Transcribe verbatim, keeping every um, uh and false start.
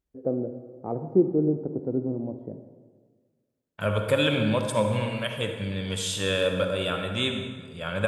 استنى، على اساس إيه بتقول لي انت كنت هتضمن الماتش يعني؟ انا بتكلم الماتش مضمون من ناحيه، م- مش ب- يعني دي، يعني ده